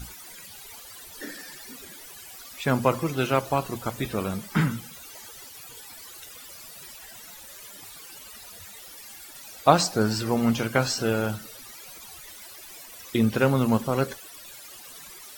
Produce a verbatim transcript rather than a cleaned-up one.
Și am parcurs deja patru capitole. Astăzi vom încerca să intrăm în următoarele